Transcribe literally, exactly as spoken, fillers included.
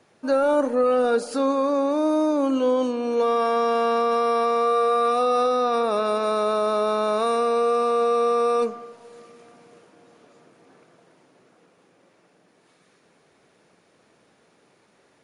Rasulullah